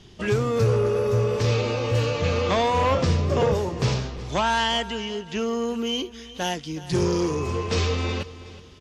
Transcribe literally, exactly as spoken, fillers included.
Blue, oh, oh, why do you do me like you do?